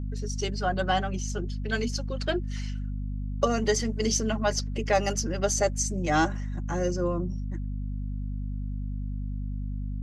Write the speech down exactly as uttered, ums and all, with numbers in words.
System so an der Meinung, ich, so, ich bin noch nicht so gut drin. Und deswegen bin ich so nochmal zurückgegangen zum Übersetzen. Ja, also